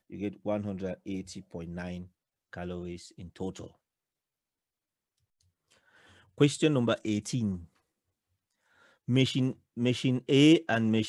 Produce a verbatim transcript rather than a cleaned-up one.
you get one hundred eighty point nine calories in total. Question number eighteen. Machine, machine A and machine